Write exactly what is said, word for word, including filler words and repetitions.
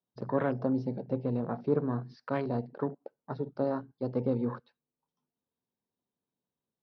korraldamisega tegeleva firma Skylight Group asutaja ja tegevjuht.